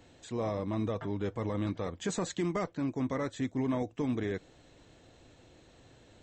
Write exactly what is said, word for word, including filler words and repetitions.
la mandatul de parlamentar. Ce s-a schimbat în comparație cu luna octombrie?